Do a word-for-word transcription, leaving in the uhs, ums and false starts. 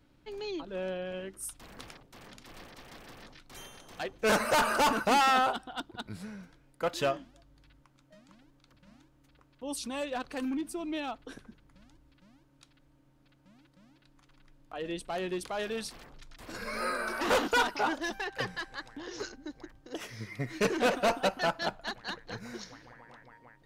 Me. Alex. I Gotcha. Los, schnell, er hat keine Munition mehr. Beeil dich, beeil dich, beeil dich.